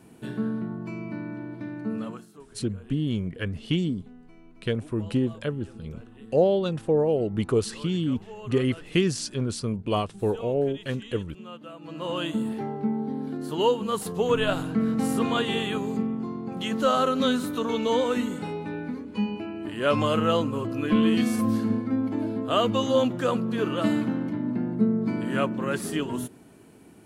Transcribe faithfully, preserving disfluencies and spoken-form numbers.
It's a being, and he can forgive everything, all and for all, because he gave his innocent blood for all and everything. Словно споря с моею гитарной струной, я морал нотный лист обломком пера, я просил